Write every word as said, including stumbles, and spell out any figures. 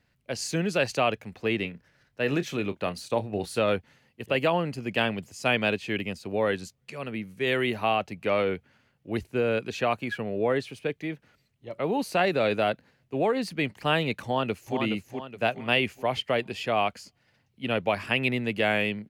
as soon as they started completing, they literally looked unstoppable. So if they go into the game with the same attitude against the Warriors, it's going to be very hard to go with the, the Sharkies from a Warriors perspective. Yep. I will say, though, that the Warriors have been playing a kind of footy kind of, kind of that footy, may frustrate footy. the Sharks, you know, by hanging in the game,